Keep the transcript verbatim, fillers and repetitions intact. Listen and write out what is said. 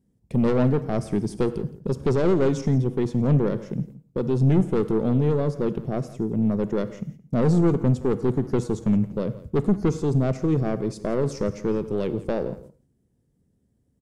can no longer pass through this filter. That's because all the light streams are facing one direction, but this new filter only allows light to pass through in another direction. Now this is where the principle of liquid crystals come into play. Liquid crystals naturally have a spiral structure that the light will follow.